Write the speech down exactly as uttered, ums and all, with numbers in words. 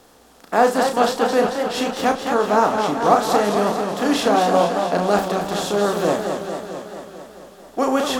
As this must have been, she kept her vow. She brought Samuel to Shiloh and left him to serve there. Which